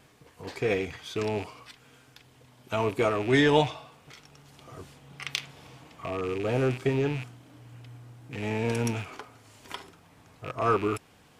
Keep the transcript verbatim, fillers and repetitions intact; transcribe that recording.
Okay, so now we've got our wheel, our, our lantern pinion, and our arbor.